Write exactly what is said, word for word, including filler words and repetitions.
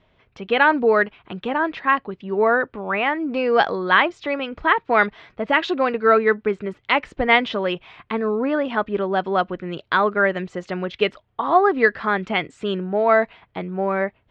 to get on board and get on track with your brand new live streaming platform that's actually going to grow your business exponentially and really help you to level up within the algorithm system, which gets all of your content seen more and more